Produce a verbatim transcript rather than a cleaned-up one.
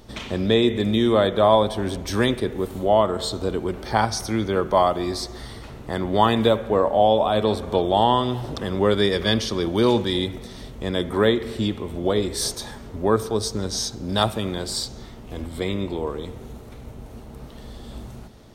and made the new idolaters drink it with water so that it would pass through their bodies and wind up where all idols belong and where they eventually will be, in a great heap of waste, worthlessness, nothingness, and vainglory.